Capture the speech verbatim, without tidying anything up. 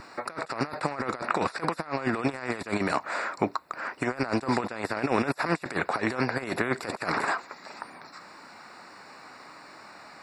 각각 전화통화를 갖고 세부 사항을 논의할 예정이며 유엔 안전보장이사회는 오는 삼십 일 관련 회의를 개최합니다.